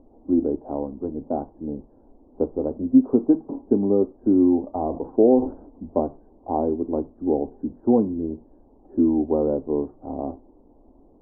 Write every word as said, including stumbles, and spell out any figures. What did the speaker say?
relay tower and bring it back to me, such that I can decrypt it, similar to uh, before, but I would like you all to join me to wherever uh,